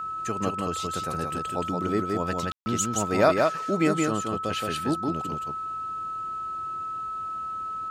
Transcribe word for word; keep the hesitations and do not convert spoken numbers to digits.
sur notre, notre site internet w w w point vatican news point v a ou bien sur notre page Facebook ou notre